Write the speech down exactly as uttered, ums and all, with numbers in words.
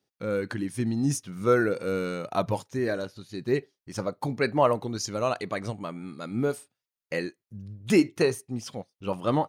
euh, que les féministes veulent euh, apporter à la société. Et ça va complètement à l'encontre de ces valeurs-là. Et par exemple, ma, ma meuf, elle déteste Miss France. Genre vraiment,